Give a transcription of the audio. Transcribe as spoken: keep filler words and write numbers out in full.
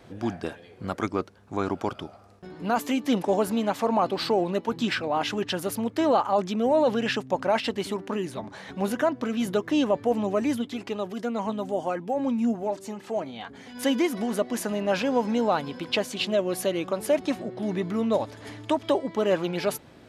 будь-де, наприклад, в аеропорту. Настрій тим, кого зміна формату шоу не потішила, а швидше засмутила, Ал Ді Меола вирішив покращити сюрпризом. Музикант привіз до Києва повну валізу тільки но виданого нового альбому New World Symphony. Цей диск був записаний наживо в Мілані під час січневої серії концертів у клубі Blue Note, тобто у перерві між